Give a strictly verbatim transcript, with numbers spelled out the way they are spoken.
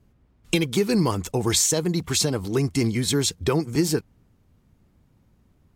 In a given month, over seventy percent of LinkedIn users don't visit.